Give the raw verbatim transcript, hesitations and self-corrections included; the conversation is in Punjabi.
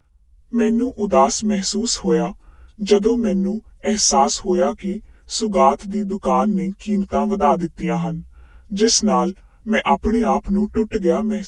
ਮੈਨੂੰ ਉਦਾਸ ਮਹਿਸੂਸ ਹੋਇਆ ਜਦੋਂ ਮੈਨੂੰ ਅਹਿਸਾਸ ਹੋਇਆ ਕਿ ਸੁਗਾਤ ਦੀ ਦੁਕਾਨ ਨੇ ਕੀਮਤਾਂ ਵਧਾ ਦਿੱਤੀਆਂ ਹਨ, ਜਿਸ ਨਾਲ ਮੈਂ ਆਪਣੇ ਆਪ ਨੂੰ ਟੁੱਟ ਗਿਆ ਮਹਿਸੂਸ